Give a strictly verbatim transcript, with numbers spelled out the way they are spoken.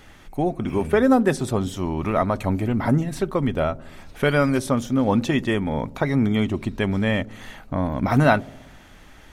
그리고 음. 페르난데스 선수를 아마 경기를 많이 했을 겁니다. 페르난데스 선수는 원체 이제 뭐 타격 능력이 좋기 때문에 어, 많은 안